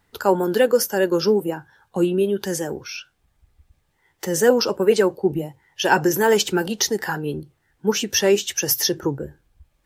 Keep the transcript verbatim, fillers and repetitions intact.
spotkał mądrego starego żółwia o imieniu Tezeusz. Tezeusz opowiedział Kubie, że aby znaleźć magiczny kamień, musi przejść przez trzy próby.